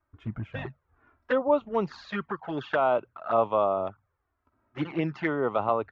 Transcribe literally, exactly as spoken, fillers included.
cheapest shot. There was one super cool shot of uh, the interior of a helicopter